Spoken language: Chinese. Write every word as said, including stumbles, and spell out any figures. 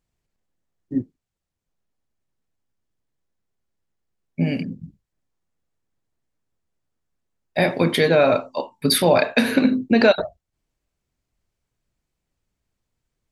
嗯嗯，哎，我觉得哦不错哎，那个